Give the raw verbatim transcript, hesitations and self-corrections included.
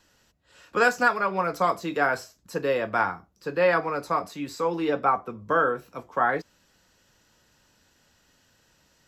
But that's not what I want to talk to you guys today about. Today I want to talk to you solely about the birth of Christ.